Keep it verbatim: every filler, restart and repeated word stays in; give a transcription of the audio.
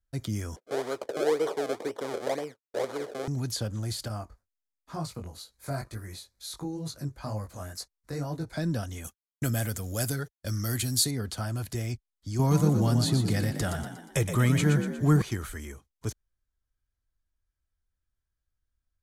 like you would suddenly stop. Hospitals, factories, schools, and power plants, they all depend on you. No matter the weather, emergency, or time of day, you're the ones who get it done. At Grainger, we're here for you.